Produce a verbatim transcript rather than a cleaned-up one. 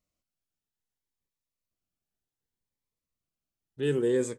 Beleza,